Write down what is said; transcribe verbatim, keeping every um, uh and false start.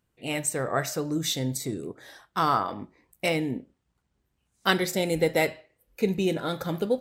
answer or solution to, um, and understanding that that can be an uncomfortable